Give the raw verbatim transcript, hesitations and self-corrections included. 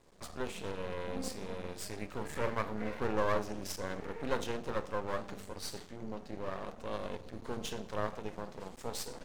Splash eh, si, si riconferma comunque l'oasi di sempre. Qui la gente la trovo anche forse più motivata e più concentrata di quanto non fosse